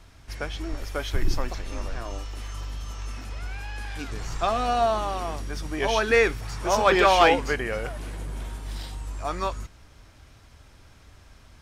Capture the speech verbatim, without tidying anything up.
Especially, especially exciting. Fucking hell. I hate this. Ah! This will be a oh, I lived! This oh, will be I died! A short video. I'm not...